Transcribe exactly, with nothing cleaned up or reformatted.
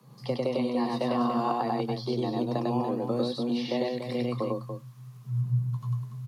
Caterina Ferrara, avec qui il a notamment le boss Michel Greco.